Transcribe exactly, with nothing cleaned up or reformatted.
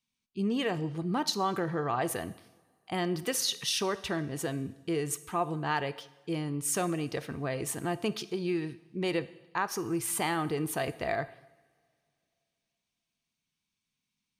You need a much longer horizon. And this short-termism is problematic in so many different ways. And I think you made an absolutely sound insight there.